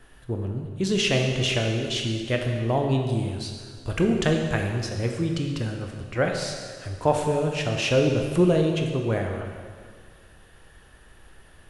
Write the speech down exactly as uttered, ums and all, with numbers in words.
The woman is ashamed to show that she is getting along in years, but all take pains that every detail of the dress and coiffure shall show the full age of the wearer.